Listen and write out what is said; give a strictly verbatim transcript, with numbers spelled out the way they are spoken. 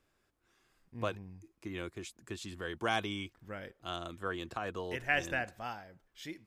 but mm-hmm. you know, because because she's very bratty, right? Um, very entitled. It has and, that vibe. She